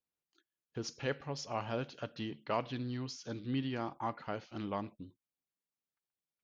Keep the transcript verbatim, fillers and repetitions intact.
His papers are held at the Guardian News and Media Archive in London.